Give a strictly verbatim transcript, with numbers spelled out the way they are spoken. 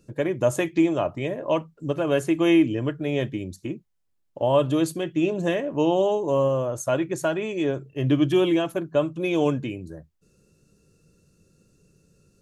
करीब दस एक टीम्स आती हैं, और मतलब वैसी कोई लिमिट नहीं है टीम्स की। और जो इसमें टीम्स हैं वो आ, सारी की सारी इंडिविजुअल या फिर कंपनी ओन टीम्स हैं।